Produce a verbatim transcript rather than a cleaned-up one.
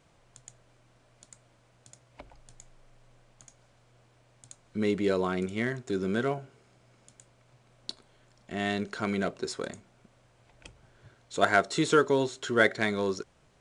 maybe a line here through the middle and coming up this way. So I have two circles, two rectangles,